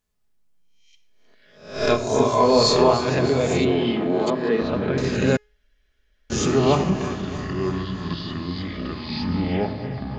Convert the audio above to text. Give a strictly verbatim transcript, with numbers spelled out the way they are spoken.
خلاص هو عامة بيبقى فيه خط صفر كده